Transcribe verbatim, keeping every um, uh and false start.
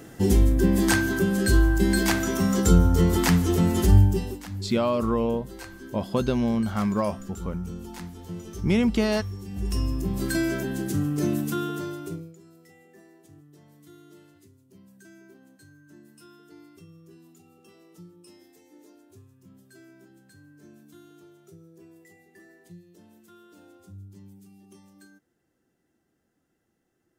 بسیار رو با خودمون همراه بکنیم. میریم که